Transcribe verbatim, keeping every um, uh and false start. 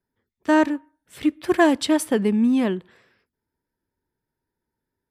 Dar friptura aceasta de miel...